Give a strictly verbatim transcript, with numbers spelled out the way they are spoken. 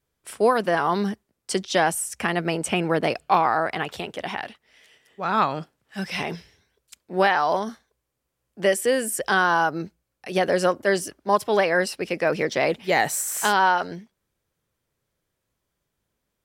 for them to just kind of maintain where they are, and I can't get ahead. Wow. Okay. Well, this is, um, yeah, there's a, there's multiple layers we could go here, Jade. Yes. Um,